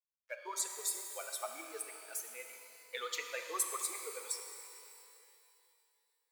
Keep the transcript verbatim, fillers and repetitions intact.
catorce por ciento a las familias de clase media, el ochenta y dos por ciento de los